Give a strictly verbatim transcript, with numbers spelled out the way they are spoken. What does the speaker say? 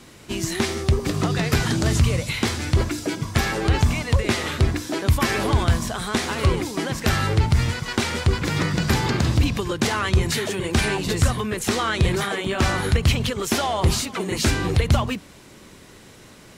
Okay, let's get it. Let's get it there. The funky horns, uh-huh, I hear you. Let's go. People are dying, children in cages. The government's lying, lying, y'all. They can't kill us all. They shooting, they shooting. They thought we